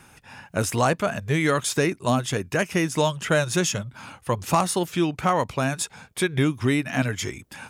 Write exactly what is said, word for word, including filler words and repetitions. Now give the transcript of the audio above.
as LIPA and New York State launch a decades-long transition from fossil fuel power plants to new green energy.